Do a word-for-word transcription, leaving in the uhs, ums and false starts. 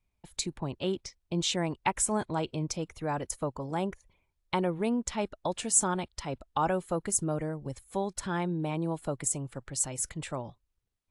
f two point eight, ensuring excellent light intake throughout its focal length, and a ring-type ultrasonic-type autofocus motor with full-time manual focusing for precise control.